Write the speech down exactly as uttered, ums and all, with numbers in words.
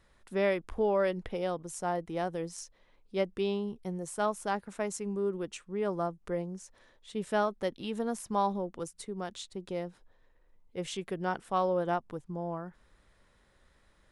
very poor and pale beside the others. Yet being in the self-sacrificing mood which real love brings, she felt that even a small hope was too much to give, if she could not follow it up with more.